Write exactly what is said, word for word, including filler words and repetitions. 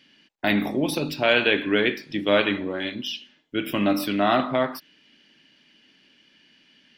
Ein großer Teil der Great Dividing Range wird von Nationalparks